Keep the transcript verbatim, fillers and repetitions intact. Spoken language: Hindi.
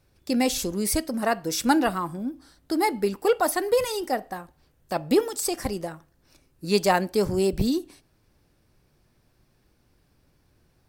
कि मैं शुरू से तुम्हारा दुश्मन रहा हूँ, तुम्हें बिल्कुल पसंद भी नहीं करता, तब भी मुझसे खरीदा। ये जानते हुए भी